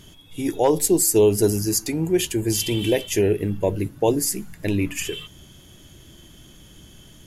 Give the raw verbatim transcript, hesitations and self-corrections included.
He also serves as a Distinguished Visiting Lecturer in Public Policy and Leadership.